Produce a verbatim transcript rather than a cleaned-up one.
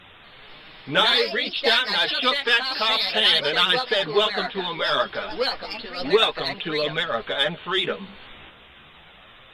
Now I reached out and I shook that cop's hand and I said, welcome to America. Welcome to America. Welcome to America and freedom.